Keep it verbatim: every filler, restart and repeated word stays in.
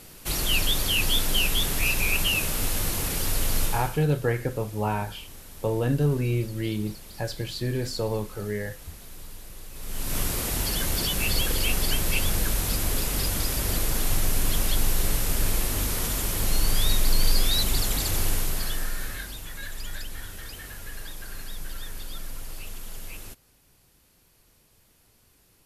After the breakup of Lash, Belinda Lee Reed has pursued a solo career.